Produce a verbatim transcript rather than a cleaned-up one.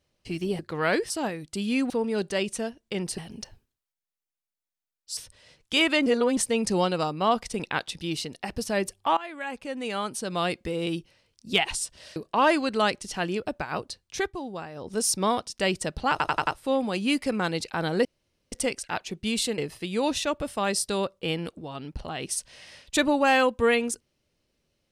to the growth. So, do you form your data into end? Given you're listening to one of our marketing attribution episodes, I reckon the answer might be yes. I would like to tell you about Triple Whale, the smart data platform where you can manage analytics attribution for your Shopify store in one place. Triple Whale brings